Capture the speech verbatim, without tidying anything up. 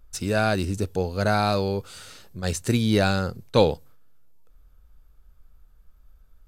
universidad, hiciste posgrado, maestría, todo.